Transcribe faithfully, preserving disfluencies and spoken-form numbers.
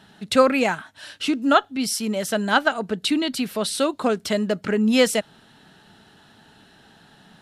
Victoria should not be seen as another opportunity for so-called tenderpreneurs and